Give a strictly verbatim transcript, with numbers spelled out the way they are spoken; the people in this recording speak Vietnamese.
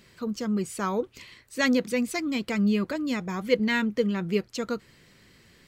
không trăm mười sáu, gia nhập danh sách ngày càng nhiều các nhà báo Việt Nam từng làm việc cho cơ